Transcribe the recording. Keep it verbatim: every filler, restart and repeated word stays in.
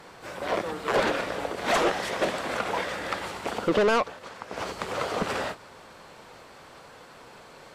He came out.